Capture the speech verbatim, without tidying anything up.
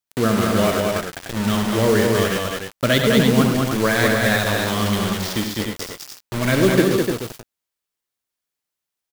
where my water and not worry about it. But I didn't want to drag that along in my suitcase. And when I looked at the